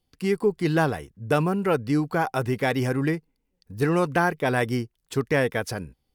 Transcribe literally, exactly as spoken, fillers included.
तोकिएको किल्लालाई दमन र दिऊका अधिकारीहरूले जीर्णोद्धारका लागि छुट्याएका छन्।